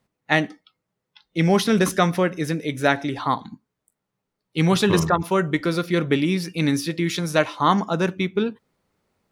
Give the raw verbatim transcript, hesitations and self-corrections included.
And emotional discomfort isn't exactly harm. Emotional mm-hmm. discomfort because of your beliefs in institutions that harm other people